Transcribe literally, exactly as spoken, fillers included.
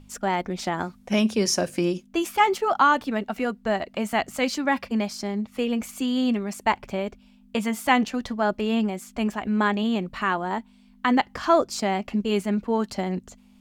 squared, Michelle. Thank you, Sophie. The central argument of your book is that social recognition, feeling seen and respected, is as central to well-being as things like money and power, and that culture can be as important.